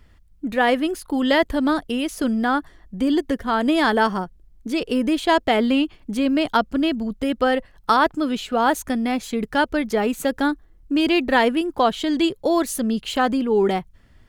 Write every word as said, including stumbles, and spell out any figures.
Driving स्कूलै थमां एह् सुनना दिल दुखाने आह्‌ला हा जे एह्दे शा पैह्लें जे में अपने बूते पर आत्मविश्वास कन्नै शिड़का पर जाई सकां, मेरे ड्राइविंग कौशल दी होर समीक्षा दी लोड़ ऐ।